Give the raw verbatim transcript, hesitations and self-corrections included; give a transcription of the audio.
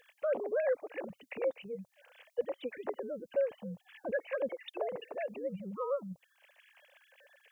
By the way, what happens to Pew Pew? But the secret is another person, and I cannot explain it without doing him harm.